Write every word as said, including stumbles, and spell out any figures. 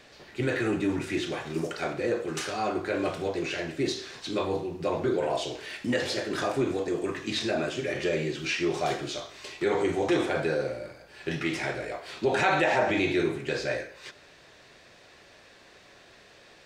كما كانوا يديروا الفيس واحد الوقت هكذا يقول لك اه لو كان ما تفوتي مش على الفيس تسمى ضرب بك الراسو الناس مساكن خافوا يفوتيو يقول لك الاسلام هازو العجايز والشيوخ هاي توسا يروحوا يفوتيو في هذا البيت هذايا دونك هكذا حابين يديروا في الجزائر.